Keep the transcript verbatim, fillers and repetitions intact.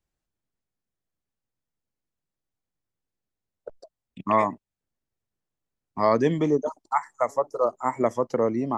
اه اه ديمبلي ده احلى فتره، احلى فتره ليه